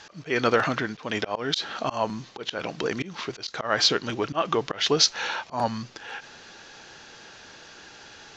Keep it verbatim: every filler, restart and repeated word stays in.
and pay another one hundred twenty dollars, um, which I don't blame you. For this car, I certainly would not go brushless. Um,